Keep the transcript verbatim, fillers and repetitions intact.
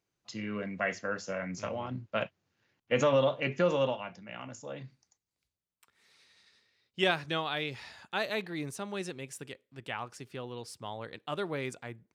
to, and vice versa, and so on. But it's a little, it feels a little odd to me, honestly. Yeah, no, I, I I agree. In some ways, it makes the the galaxy feel a little smaller. In other ways, I